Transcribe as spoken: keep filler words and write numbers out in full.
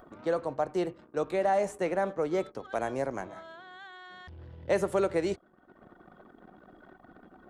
y quiero compartir lo que era este gran proyecto para mi hermana. Eso fue lo que dijo.